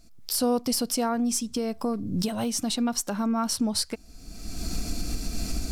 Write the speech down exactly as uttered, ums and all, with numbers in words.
co ty sociální sítě jako dělají s našima vztahama, s mozkem.